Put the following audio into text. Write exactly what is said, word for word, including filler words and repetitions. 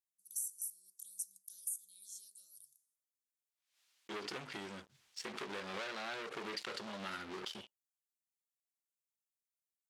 Preciso transmutar essa energia agora. Eu, tranquilo, sem problema. Vai lá, eu aproveito para tomar uma água aqui.